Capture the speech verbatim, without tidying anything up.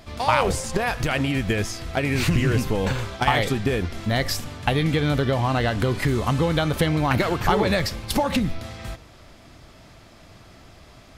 Oh, wow. snap. Dude, I needed this. I needed a beer as full. I actually right. did. Next. I didn't get another Gohan. I got Goku. I'm going down the family line. I got Riku. I went next. Sparking.